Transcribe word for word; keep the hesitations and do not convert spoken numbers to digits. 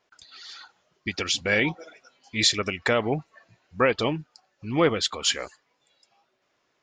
Peters Bay, Isla del Cabo, Bretón, Nueva Escocia.